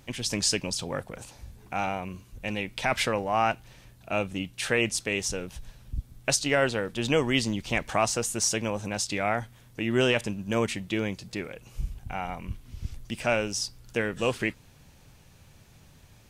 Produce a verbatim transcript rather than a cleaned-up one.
interesting signals to work with. Um, and they capture a lot of the trade space of S D Rs. Are, there's no reason you can't process this signal with an S D R, but you really have to know what you're doing to do it. Um, because they're low frequency.